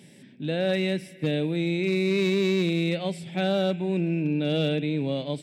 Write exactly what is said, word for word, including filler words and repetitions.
لا يستوي أصحاب النار وأصحاب